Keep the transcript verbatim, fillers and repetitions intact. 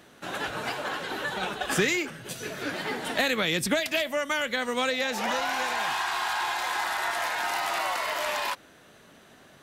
See? Anyway, it's a great day for America, everybody. Yes, indeed.